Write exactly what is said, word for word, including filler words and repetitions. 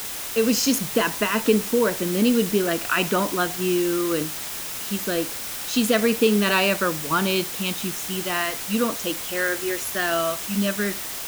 it was just that back and forth. And then he would be like, I don't love you. And he's like, she's everything that I ever wanted. Can't you see that? You don't take care of yourself. You never